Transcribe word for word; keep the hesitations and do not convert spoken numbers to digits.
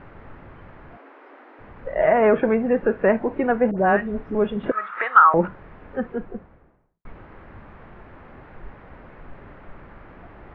É, eu chamei de necessaire porque, na verdade, no sul a gente chama de penal.